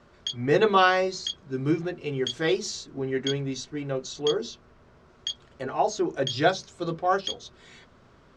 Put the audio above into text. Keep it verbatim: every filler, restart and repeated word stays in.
minimize the movement in your face when you're doing these three-note slurs, and also adjust for the partials.